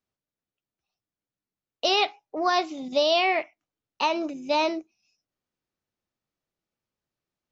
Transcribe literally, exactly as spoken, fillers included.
It was there and then